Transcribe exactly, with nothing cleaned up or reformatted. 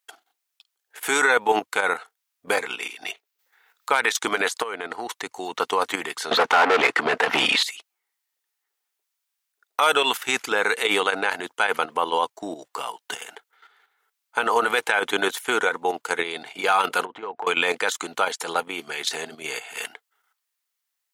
Führerbunker, Berliini. kahdeskymmenestoinen huhtikuuta tuhatyhdeksänsataaneljäkymmentäviisi. Adolf Hitler ei ole nähnyt päivänvaloa kuukauteen. Hän on vetäytynyt Führerbunkeriin ja antanut joukoilleen käskyn taistella viimeiseen mieheen.